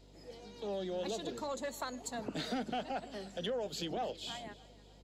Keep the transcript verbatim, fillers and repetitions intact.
Oh, you're I lovely. Should have called her Phantom. And you're obviously Welsh. I am.